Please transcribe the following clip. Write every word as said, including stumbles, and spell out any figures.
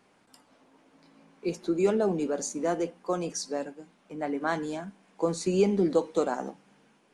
Estudió en la Universidad de Königsberg en Alemania, consiguiendo el doctorado.